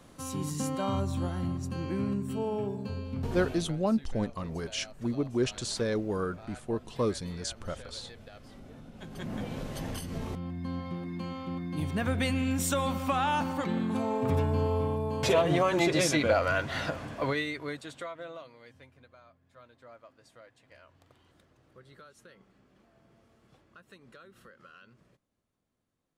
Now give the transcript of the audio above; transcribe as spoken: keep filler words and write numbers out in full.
Sees the stars rise, the moon fall. There is one point on which we would wish to say a word before closing this preface. You've never been so far from home. Yeah, you might need your seatbelt, man. We, we're just driving along. We're thinking about trying to drive up this road. Check it out. What do you guys think? I think go for it, man.